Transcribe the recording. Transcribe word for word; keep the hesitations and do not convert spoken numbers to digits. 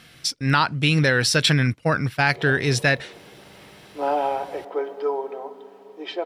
not being there is such an important factor is that